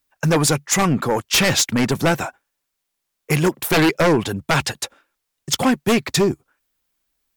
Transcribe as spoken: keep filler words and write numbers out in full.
and there was a trunk or chest made of leather. It looked very old and battered. It's quite big, too.